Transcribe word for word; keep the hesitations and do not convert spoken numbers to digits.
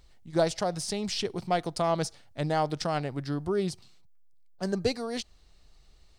You guys tried the same shit with Michael Thomas, and now they're trying it with Drew Brees. And the bigger issue